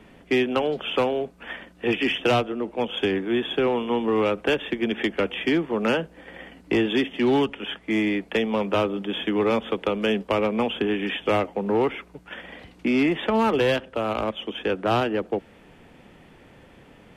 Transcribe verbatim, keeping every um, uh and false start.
que não são registrados no Conselho. Isso é um número até significativo, né? Existem outros que têm mandado de segurança também para não se registrar conosco. E isso é um alerta à sociedade, à população.